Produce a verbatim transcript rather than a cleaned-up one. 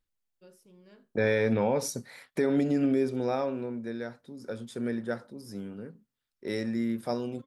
assim, né? É, nossa, tem um menino mesmo lá, o nome dele é Arthur, a gente chama ele de Arthurzinho, né? Ele falando em